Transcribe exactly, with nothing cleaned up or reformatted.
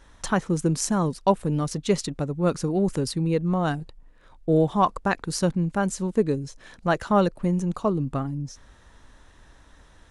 Titles themselves often are suggested by the works of authors whom he admired, or hark back to certain fanciful figures like harlequins and columbines.